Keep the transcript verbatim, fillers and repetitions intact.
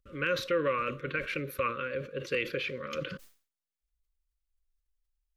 Master Rod, protection five. It's a fishing rod.